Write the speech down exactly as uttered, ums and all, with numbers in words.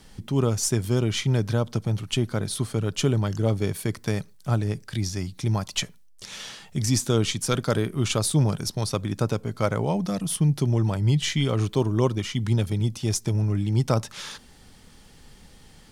lovitură severă și nedreaptă pentru cei care suferă cele mai grave efecte ale crizei climatice. Există și țări care își asumă responsabilitatea pe care o au, dar sunt mult mai mici și ajutorul lor, deși binevenit, este unul limitat.